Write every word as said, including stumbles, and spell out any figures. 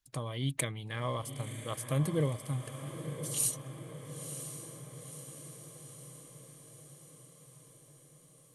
Estaba ahí, caminaba bastante, bastante, pero bastante.